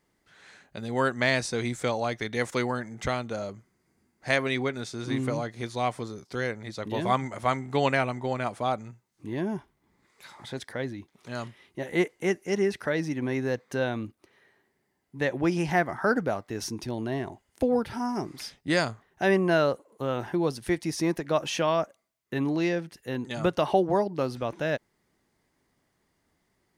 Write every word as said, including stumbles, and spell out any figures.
And they weren't masked, so he felt like they definitely weren't trying to have any witnesses. He mm-hmm. felt like his life was a threat, and he's like, well, yeah. if I'm if I'm going out, I'm going out fighting. Yeah. Gosh, that's crazy. Yeah. Yeah, it, it, it is crazy to me that um, that we haven't heard about this until now. Four times. Yeah. I mean, uh, uh, who was it, fifty Cent that got shot and lived? and yeah. But the whole world knows about that.